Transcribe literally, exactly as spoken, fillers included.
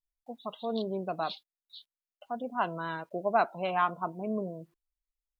กูขอโทษจริงๆแต่แบบเท่าที่ผ่านมากูก็แบบพยายามทำให้มึง